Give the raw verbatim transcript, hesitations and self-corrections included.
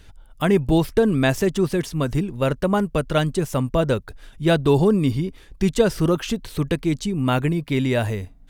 आणि बोस्टन मॅसॅच्युसेट्समधील वर्तमानपत्रांचे संपादक या दोहोंनीही तिच्या सुरक्षित सुटकेची मागणी केली आहे.